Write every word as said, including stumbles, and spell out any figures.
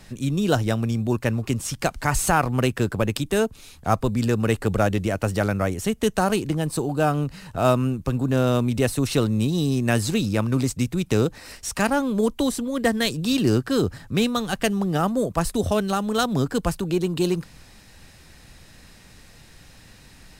Inilah yang menimbulkan mungkin sikap kasar mereka kepada kita apabila mereka berada di atas jalan raya. Saya tertarik dengan seorang um, pengguna media sosial ni, Nazri, yang menulis di Twitter, sekarang motor semua dah naik gila ke? Memang akan mengamuk, lepas tu horn lama-lama ke? Lepas tu geleng-geleng